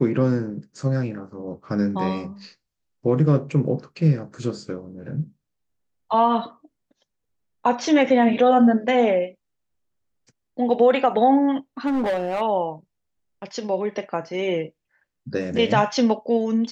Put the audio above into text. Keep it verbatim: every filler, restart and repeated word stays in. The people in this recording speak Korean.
뭐 이런 성향이라서 가는데 아, 머리가 좀 어떻게 아프셨어요, 오늘은? 아, 아침에 그냥 일어났는데 뭔가 머리가 멍한 거예요. 아침 먹을 때까지. 근데 이제 네네. 아침 먹고